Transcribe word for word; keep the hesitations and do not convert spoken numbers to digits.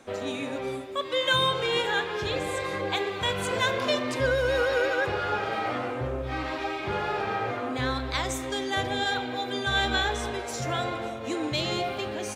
You blow me a kiss, and that's lucky too. Now, as the ladder of life has been strung, you may think a